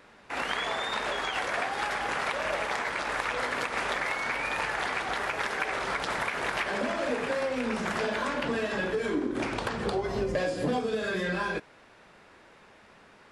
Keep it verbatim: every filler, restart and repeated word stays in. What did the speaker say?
And one of the things that I plan to do as President of the United States